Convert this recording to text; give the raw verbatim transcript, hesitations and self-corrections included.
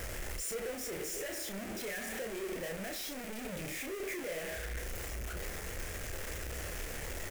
C'est dans cette station qu'est installée la machinerie du funiculaire.